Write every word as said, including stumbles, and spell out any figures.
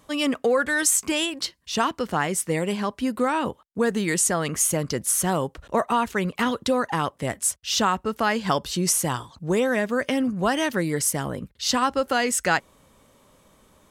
million orders stage? Shopify's there to help you grow. Whether you're selling scented soap or offering outdoor outfits, Shopify helps you sell. Wherever and whatever you're selling, Shopify's got